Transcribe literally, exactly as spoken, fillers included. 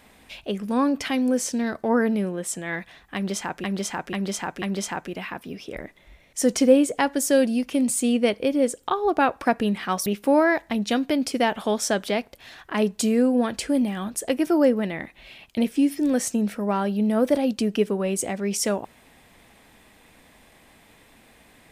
a long-time listener or a new listener, I'm just happy, I'm just happy, I'm just happy, I'm just happy to have you here. So today's episode, you can see that it is all about prepping house. Before I jump into that whole subject, I do want to announce a giveaway winner. And if you've been listening for a while, you know that I do giveaways every so often.